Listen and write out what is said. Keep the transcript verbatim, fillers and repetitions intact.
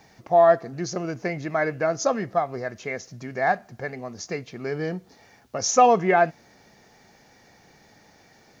park and do some of the things you might have done. Some of you probably had a chance to do that, depending on the state you live in. But some of you, I